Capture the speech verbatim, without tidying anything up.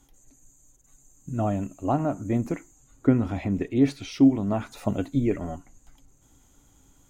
Nei in lange winter kundige him de earste sûle nacht fan it jier oan.